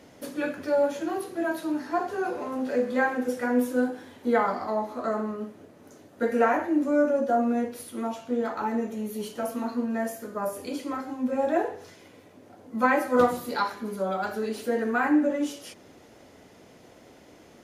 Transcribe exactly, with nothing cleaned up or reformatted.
Das Glück der Schönheitsoperation hatte und äh, gerne das Ganze ja auch ähm, begleiten würde, damit zum Beispiel eine, die sich das machen lässt, was ich machen werde, weiß, worauf sie achten soll. Also ich werde meinen Bericht